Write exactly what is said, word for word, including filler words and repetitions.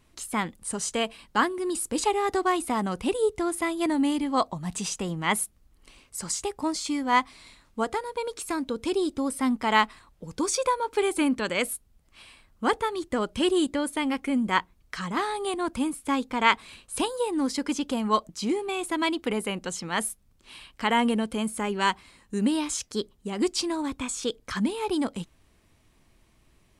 キさん、そして番組スペシャルアドバイザーのテリー東さんへのメールをお待ちしています。そして今週は渡辺美希さんとテリー東さんからお年玉プレゼントです。ワタミとテリー東さんが組んだ唐揚げの天才からせんえんのお食事券をじゅうめいさまにプレゼントします。唐揚げの天才は梅屋敷、矢口の私、亀有の駅